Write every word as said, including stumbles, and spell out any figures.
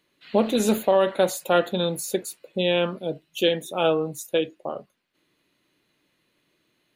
What is the forecast starting at six p m at James Island State Park?